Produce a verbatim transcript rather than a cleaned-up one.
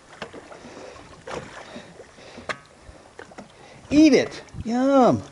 Eat it. Yum.